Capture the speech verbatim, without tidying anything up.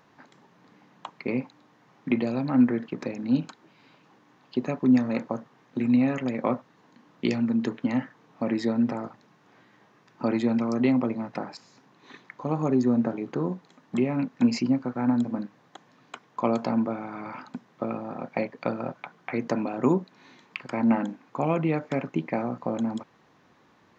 Oke, di dalam Android kita ini, kita punya layout, linear layout yang bentuknya horizontal. Horizontal tadi yang paling atas. Kalau horizontal itu, dia ngisinya ke kanan, teman. Kalau tambah uh, uh, item baru, ke kanan. Kalau dia vertikal, kalau nambah